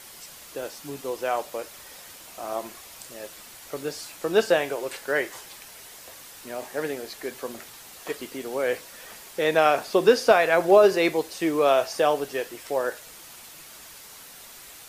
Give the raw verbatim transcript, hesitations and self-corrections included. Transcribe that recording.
uh, smooth those out. But um, yeah, from this from this angle, it looks great. You know, everything looks good from fifty feet away. And uh, so this side, I was able to uh, salvage it before